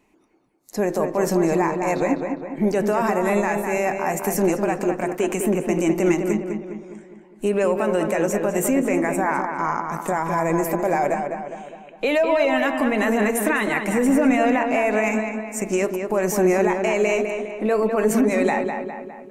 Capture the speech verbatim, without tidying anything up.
sobre todo por el sonido de la R. Yo te bajaré el enlace a este sonido para que lo practiques independientemente. Y luego cuando ya lo sepas decir, vengas a, a, a trabajar en esta palabra. Y luego viene una combinación extraña, que es ese sonido de la R, seguido por el sonido de la L, y luego por el sonido de la